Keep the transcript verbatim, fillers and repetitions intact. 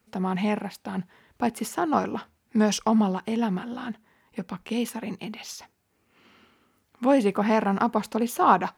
noudattamaan herrastaan paitsi sanoilla, myös omalla elämällään, jopa keisarin edessä. Voisiko Herran apostoli saada